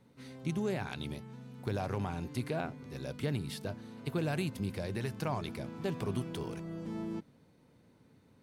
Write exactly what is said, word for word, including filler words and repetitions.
di due anime, quella romantica del pianista e quella ritmica ed elettronica del produttore.